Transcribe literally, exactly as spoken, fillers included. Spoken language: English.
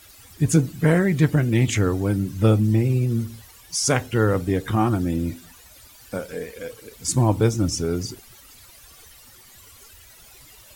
It's a very different nature when the main sector of the economy, uh, small businesses,